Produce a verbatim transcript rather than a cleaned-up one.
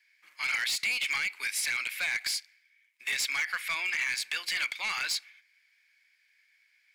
On our stage mic with sound effects, this microphone has built-in applause